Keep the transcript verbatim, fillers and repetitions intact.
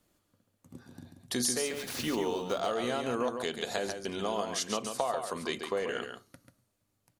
To save fuel, the Ariane rocket has been launched not far from the equator.